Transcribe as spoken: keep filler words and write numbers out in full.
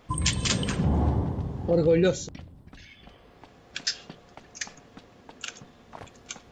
Orgoglioso.